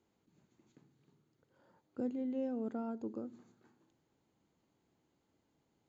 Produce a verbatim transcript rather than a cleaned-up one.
галилео радуга